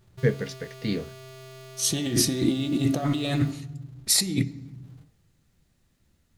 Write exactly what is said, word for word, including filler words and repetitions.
de perspectiva. Sí, sí, y, y también, sí.